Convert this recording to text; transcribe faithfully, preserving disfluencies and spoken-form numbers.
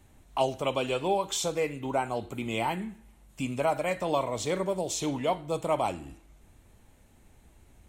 El treballador excedent durant el primer any tindrà dret a la reserva del seu lloc de treball.